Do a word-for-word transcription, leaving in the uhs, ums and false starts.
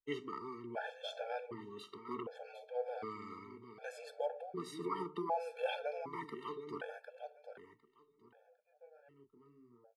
يشبع الواحد يشتغل ويستقر في الموضوع ده لذيذ برضه، بس الواحد طبعا بيحلم بحاجات أكتر حاجات أكتر.